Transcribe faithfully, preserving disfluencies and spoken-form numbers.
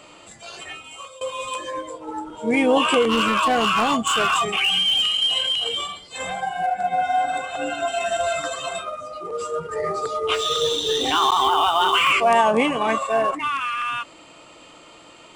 Relocate his entire bone structure. Wow, he didn't like that.